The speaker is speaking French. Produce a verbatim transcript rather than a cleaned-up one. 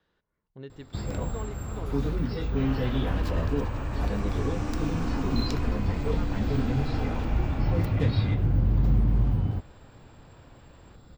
On était plus dans les coups dans le